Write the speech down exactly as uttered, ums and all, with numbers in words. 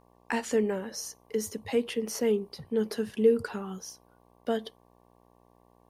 Athernase is the patron saint not of Leucars, but